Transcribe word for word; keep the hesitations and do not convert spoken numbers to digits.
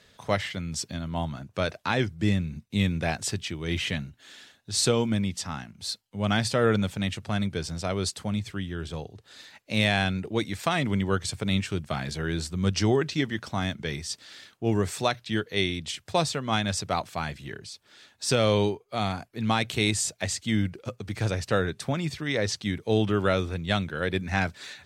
questions in a moment, but I've been in that situation so many times. When I started in the financial planning business, I was twenty-three years old. And what you find when you work as a financial advisor is the majority of your client base will reflect your age plus or minus about five years. So uh, in my case, I skewed, because I started at twenty-three, I skewed older rather than younger. I didn't have